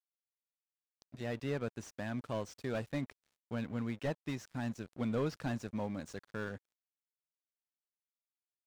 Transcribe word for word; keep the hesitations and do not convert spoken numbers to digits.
the idea about the spam calls too, I think when, when we get these kinds of, when those kinds of moments occur,